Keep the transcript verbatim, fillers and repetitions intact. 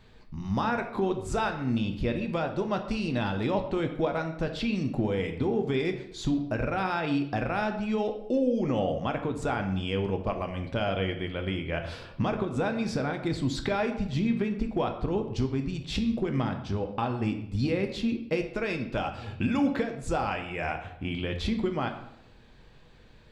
Marco Zanni, che arriva domattina alle otto e quarantacinque, dove? Su Rai Radio uno. Marco Zanni, europarlamentare della Lega. Marco Zanni sarà anche su Sky T G ventiquattro giovedì cinque maggio alle dieci e trenta. Luca Zaia, il cinque maggio